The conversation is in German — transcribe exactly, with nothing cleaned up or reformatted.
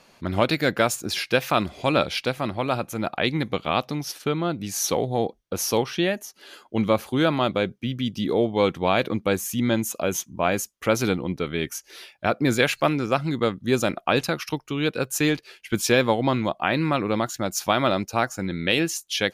Mein heutiger Gast ist Stefan Holler. Stefan Holler hat seine eigene Beratungsfirma, die Soho Associates, und war früher mal bei B B D O Worldwide und bei Siemens als Vice President unterwegs. Er hat mir sehr spannende Sachen über, wie er seinen Alltag strukturiert, erzählt, speziell warum man nur einmal oder maximal zweimal am Tag seine Mails checkt